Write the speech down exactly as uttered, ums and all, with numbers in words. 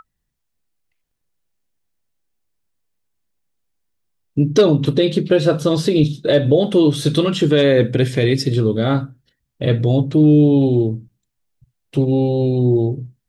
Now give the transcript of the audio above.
Então, tu tem que prestar atenção no seguinte, é bom tu, se tu não tiver preferência de lugar, é bom tu, tu